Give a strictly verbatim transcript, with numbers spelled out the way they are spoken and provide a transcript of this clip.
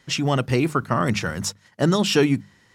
you want to pay for car insurance, and they'll show you